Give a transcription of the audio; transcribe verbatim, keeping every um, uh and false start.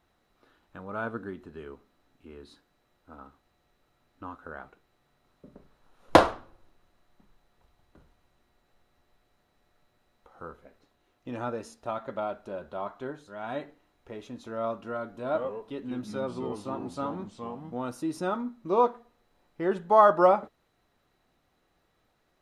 And what I've agreed to do is uh, knock her out. Perfect. You know how they talk about uh, doctors, right? Patients are all drugged up, oh, getting, getting themselves, themselves a little something, something. something. something. Want to see something? Look, here's Barbara.